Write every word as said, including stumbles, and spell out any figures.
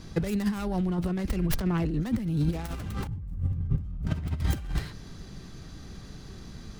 بينها ومنظمات المجتمع المدني.